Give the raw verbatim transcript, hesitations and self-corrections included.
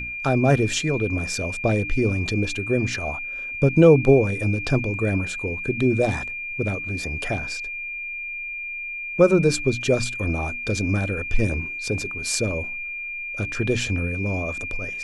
I might have shielded myself by appealing to Mister Grimshaw, but no boy in the Temple Grammar School could do that without losing caste. Whether this was just or not doesn't matter a pin, since it was so, a traditionary law of the place.